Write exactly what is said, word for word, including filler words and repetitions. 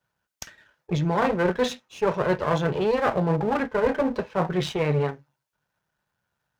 Us meiwurkers sjogge it as in eare om in goede keuken te fabrisearjen.